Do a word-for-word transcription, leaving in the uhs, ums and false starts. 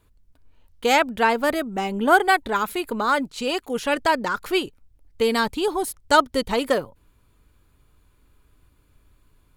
Cab ડ્રાઈવરે બેંગ્લોરના ટ્રાફિકમાં જે કુશળતા દાખવી તેનાથી હું સ્તબ્ધ થઈ ગયો.